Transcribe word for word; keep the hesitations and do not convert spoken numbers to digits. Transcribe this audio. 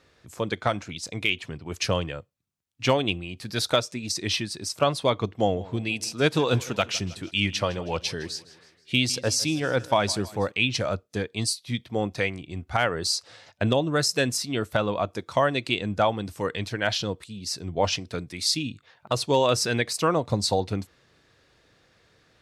for the country's engagement with China. Joining me to discuss these issues is François Godemont, who needs little introduction to E U-China watchers. He's a senior advisor for Asia at the Institut Montaigne in Paris, a non-resident senior fellow at the Carnegie Endowment for International Peace in Washington, D C, as well as an external consultant.